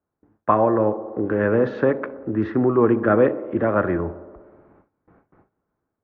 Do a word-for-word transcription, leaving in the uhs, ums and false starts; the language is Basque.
Paolo Guedesek disimulurik gabe iragarri du.